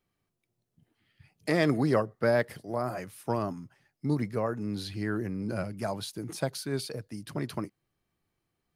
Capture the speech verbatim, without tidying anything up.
And we are back live from Moody Gardens here in uh, Galveston, Texas at the twenty twenty